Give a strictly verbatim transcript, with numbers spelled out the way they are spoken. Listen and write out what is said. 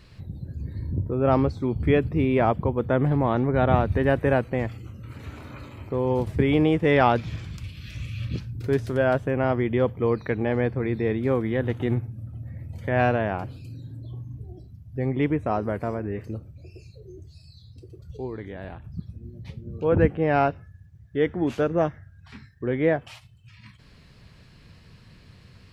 तो ज़रा मसरूफियत थी, आपको पता है मेहमान वगैरह आते जाते रहते हैं, तो फ्री नहीं थे आज, तो इस वजह से ना वीडियो अपलोड करने में थोड़ी देरी हो गई है। लेकिन खैर है यार, जंगली भी साथ बैठा हुआ, देख लो उड़ गया यार। वो देखें यार, ये कबूतर था, उड़ गया।